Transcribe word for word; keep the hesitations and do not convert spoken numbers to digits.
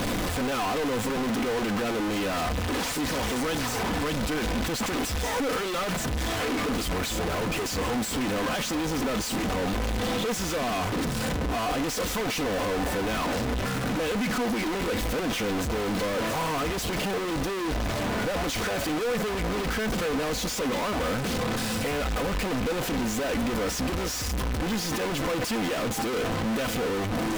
for now. I don't know if we're going to need to go underground in the, uh, what do you call it, the red, red dirt district or not. But this works for now. Okay, so home sweet home. Actually, this is not a sweet home. This is, uh, uh, I guess a functional home for now. Man, it'd be cool if we could make, like, furniture in this game, but, oh, I guess we can't really do that much crafting. The only thing we can really craft right now is just, like, armor. And what kind of benefit does that give us? Give us, reduces damage by two? Yeah, let's do it. Definitely.